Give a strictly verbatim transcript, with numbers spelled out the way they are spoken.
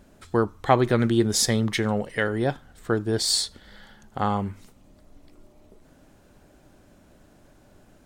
we're probably going to be in the same general area for this um,